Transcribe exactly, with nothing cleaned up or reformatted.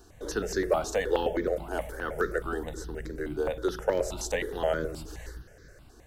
Tennessee, by state law, we don't have to have written agreements, and we can do that. This crosses state lines.